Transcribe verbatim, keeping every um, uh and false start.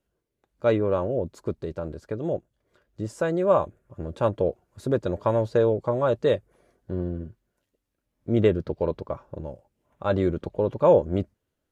概要欄を作っていたんですけども、実際にはあのちゃんと全ての可能性を考えて、うん、見れるところとか、そのあり得るところとかを 見,